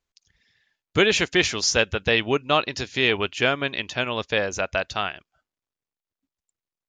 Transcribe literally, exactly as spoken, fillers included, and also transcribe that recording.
British officials said that they would not interfere with German internal affairs at that time.